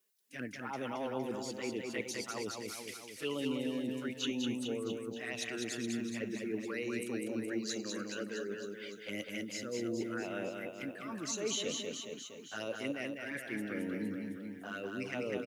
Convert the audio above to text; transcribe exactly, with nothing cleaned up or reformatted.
kind of driving all over the state of Texas. I was filling in and preaching for, for pastors who had to be away for one reason or another. And, and so, uh, in conversation, uh, in that drafting room, uh, we had a